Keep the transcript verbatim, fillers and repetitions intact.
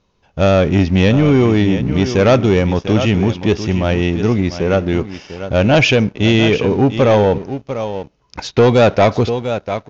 izmjenjuju i mi se radujemo tuđim uspjesima i drugi se raduju našem i upravo stoga tako